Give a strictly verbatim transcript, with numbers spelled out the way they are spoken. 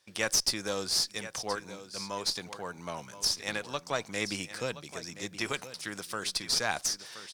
gets to those important, to those the most important, important moments. Most and it looked like maybe he could because he did do it through the first two sets.